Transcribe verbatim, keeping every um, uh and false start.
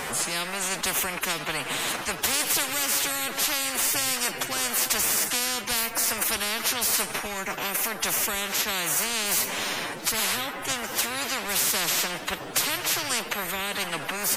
Yum is a different company. The pizza restaurant chain saying it plans to scale back some financial support offered to franchisees to help them through the recession, potentially providing a boost